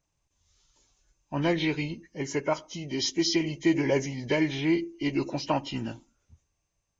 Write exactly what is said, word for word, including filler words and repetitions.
En Algérie, elle fait partie des spécialités de la ville d'Alger et de Constantine.